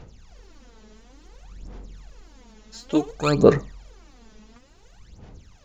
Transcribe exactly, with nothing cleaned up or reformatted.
Стоп-кадр.